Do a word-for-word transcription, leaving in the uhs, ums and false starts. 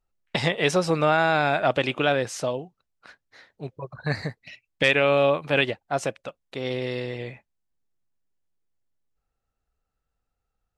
Eso sonó a, a película de Saw, un poco. Pero, pero ya, acepto que